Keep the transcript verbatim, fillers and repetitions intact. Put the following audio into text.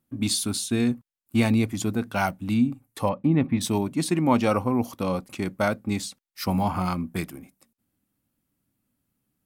بیست و سه یعنی اپیزود قبلی تا این اپیزود یه سری ماجراها رخ داد که بد نیست شما هم بدونید.